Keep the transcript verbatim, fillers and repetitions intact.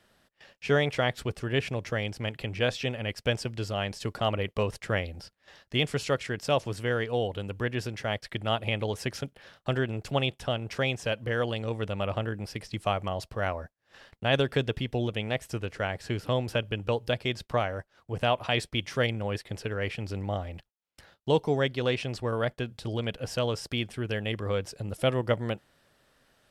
Sharing tracks with traditional trains meant congestion and expensive designs to accommodate both trains. The infrastructure itself was very old, and the bridges and tracks could not handle a six hundred twenty ton train set barreling over them at one hundred sixty-five miles per hour. Neither could the people living next to the tracks, whose homes had been built decades prior without high-speed train noise considerations in mind. Local regulations were erected to limit Acella's speed through their neighborhoods, and the federal government